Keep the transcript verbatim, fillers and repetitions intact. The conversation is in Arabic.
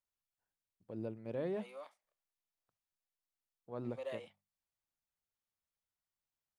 ولا المراية، ايوه. ولا الكاميرا؟ المراية.